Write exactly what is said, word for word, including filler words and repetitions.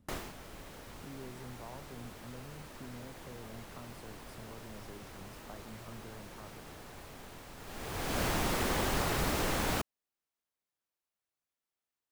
He is involved in many humanitarian concerts and organizations fighting hunger and poverty.